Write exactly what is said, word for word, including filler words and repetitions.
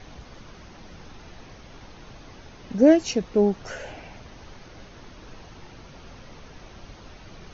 Гача толк.